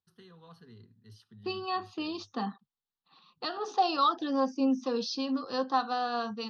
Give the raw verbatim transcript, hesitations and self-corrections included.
Gostei, eu gosto de desse tipo de Sim, de série. assista. Eu não sei outros, assim, do seu estilo, eu estava vendo